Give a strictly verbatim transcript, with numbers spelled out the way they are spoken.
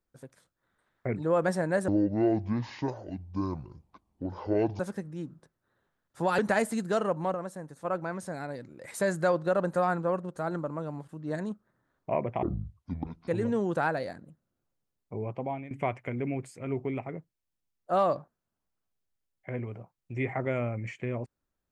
على فكره. حلو. اللي هو مثلا ناس، هو بيقعد يشرح قدامك والحوار ده. ده فكره جديد. فهو انت عايز تيجي تجرب مره مثلا تتفرج معايا مثلا على الاحساس ده وتجرب، انت طبعا برضه بتتعلم برمجه المفروض يعني. اه بتعب. تبقى كلمني تفهم. وتعالى يعني. هو طبعا ينفع تكلمه وتسأله كل حاجة. اه. حلو، ده دي حاجة مش ليا أصلا.